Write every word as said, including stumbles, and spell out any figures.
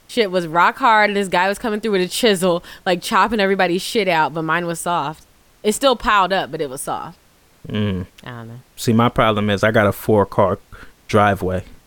Shit was rock hard. And this guy was coming through with a chisel, like chopping everybody's shit out. But mine was soft. It still piled up, but it was soft. Mm. I don't know. See, my problem is I got a four car driveway.